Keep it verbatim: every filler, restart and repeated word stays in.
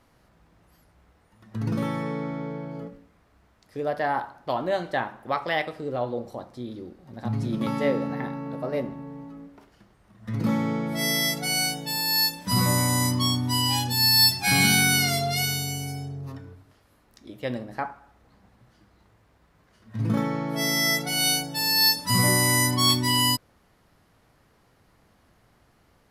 คือเราจะต่อเนื่องจากวรรคแรกก็คือเราลงคอร์ด G อยู่นะครับ G major นะฮะแล้วก็เล่นอีกเที่ยวหนึ่งนะครับ